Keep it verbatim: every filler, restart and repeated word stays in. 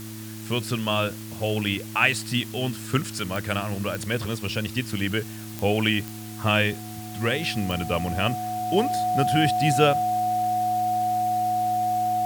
vierzehn Mal Holy Iced Tea und fünfzehn Mal, keine Ahnung, warum da eins mehr drin ist, wahrscheinlich dir zuliebe, Holy Hydration, meine Damen und Herren. Und natürlich dieser